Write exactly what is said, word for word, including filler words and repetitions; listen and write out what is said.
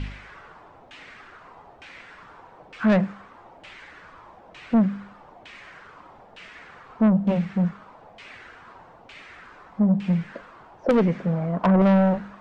はい。うん。うん、うん、うん。うん、うん。そうですね。あの、